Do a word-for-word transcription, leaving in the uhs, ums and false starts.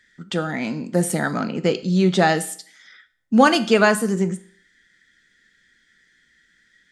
during the ceremony that you just want to give us as